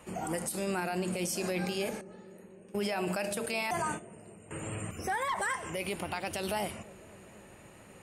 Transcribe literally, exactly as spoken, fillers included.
लक्ष्मी महारानी कैसी बैठी है। पूजा हम कर चुके हैं। देखिए पटाखा चल रहा है।